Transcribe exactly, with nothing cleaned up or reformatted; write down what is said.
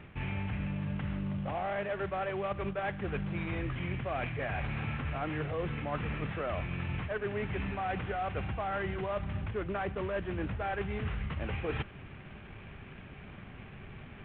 All right, everybody, welcome back to the T N G Podcast. I'm your host, Marcus Luttrell. Every week, it's my job to fire you up, to ignite the legend inside of you, and to push